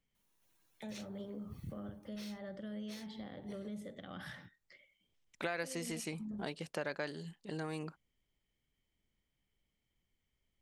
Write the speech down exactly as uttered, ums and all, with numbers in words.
el domingo, porque al otro día ya el lunes se trabaja. Claro, sí, sí, Eh, sí. Hay que estar acá el, el domingo.